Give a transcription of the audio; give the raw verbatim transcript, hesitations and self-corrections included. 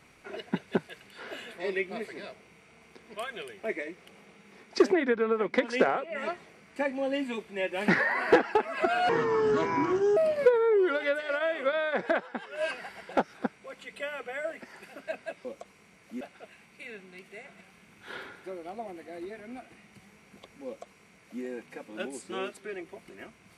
And ignition. Up. Finally. Okay. Just needed a little kickstart. Yeah. Take my legs off now, don't you? Look at that, eh? Watch your car, Barry. Yeah. He didn't need that. Got another one to go yet, isn't it? What? Yeah, a couple of more. No, it's burning properly now.